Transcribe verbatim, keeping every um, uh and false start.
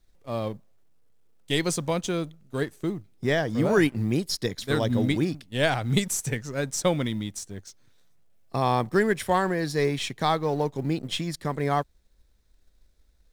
uh, gave us a bunch of great food. Yeah, you that. were eating meat sticks for They're like a meat, week. Yeah, meat sticks. I had so many meat sticks. Uh, Green Ridge Farm is a Chicago local meat and cheese company.